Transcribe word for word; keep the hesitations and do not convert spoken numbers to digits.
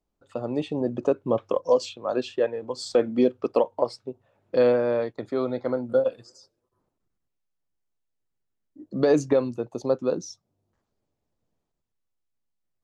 تفهمنيش ان البتات ما بترقصش، معلش يعني، بص يا كبير بترقصني. آه كان في اغنيه كمان بائس. بائس جامده، انت سمعت بائس؟